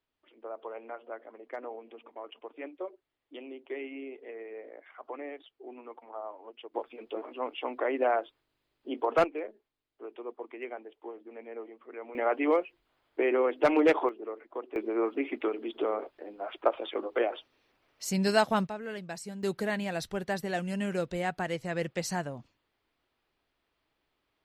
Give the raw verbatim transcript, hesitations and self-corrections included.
presentada por el Nasdaq americano, un dos coma ocho por ciento, y el Nikkei eh, japonés un uno coma ocho por ciento. Son, son caídas importantes, sobre todo porque llegan después de un enero y un febrero muy negativos, pero están muy lejos de los recortes de dos dígitos vistos en las plazas europeas. Sin duda, Juan Pablo, la invasión de Ucrania a las puertas de la Unión Europea parece haber pesado.